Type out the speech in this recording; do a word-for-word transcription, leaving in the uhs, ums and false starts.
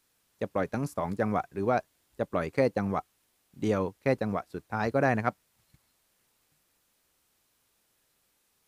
จะปล่อยทั้งสองจังหวะหรือว่าจะปล่อยแค่จังหวะเดียวแค่จังหวะสุดท้ายก็ได้นะครับ